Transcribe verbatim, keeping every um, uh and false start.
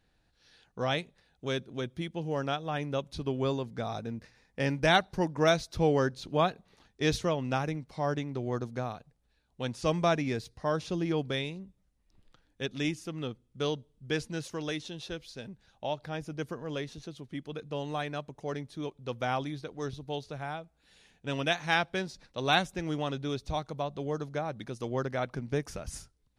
right? With with people who are not lined up to the will of God. And, and that progressed towards what? Israel not imparting the word of God. When somebody is partially obeying, it leads them to build business relationships and all kinds of different relationships with people that don't line up according to the values that we're supposed to have. And then when that happens, the last thing we want to do is talk about the Word of God, because the Word of God convicts us.